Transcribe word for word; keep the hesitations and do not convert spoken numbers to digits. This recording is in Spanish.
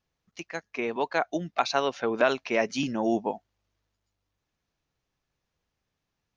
que evoca un pasado feudal que allí no hubo.